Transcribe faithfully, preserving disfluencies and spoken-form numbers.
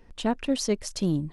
Chapter sixteen.